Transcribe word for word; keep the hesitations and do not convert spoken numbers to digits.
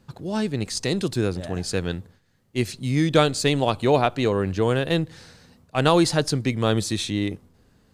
Like, why even extend till two thousand twenty-seven yeah. if you don't seem like you're happy or enjoying it? And I know he's had some big moments this year.